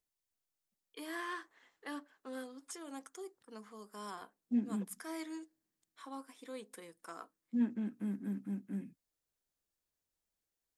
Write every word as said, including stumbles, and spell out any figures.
いやー、いや、まあもちろんなんかトイックの方が、まあうんうん。使える幅が広いというか、うんうんうんうんうんうん。